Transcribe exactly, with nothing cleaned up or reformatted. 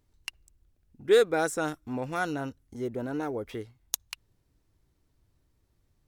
Du ebiasa mmɔho anan yɛ aduanan awɔtwe.